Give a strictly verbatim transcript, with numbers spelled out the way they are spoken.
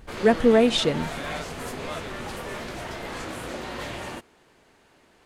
Reparation.